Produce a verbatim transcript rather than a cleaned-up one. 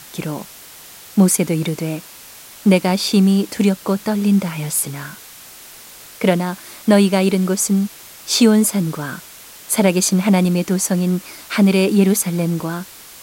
기로 모세도 이르되 내가 심히 두렵고 떨린다 하였으나 그러나 너희가 이른 곳은 시온산과 살아계신 하나님의 도성인 하늘의 예루살렘과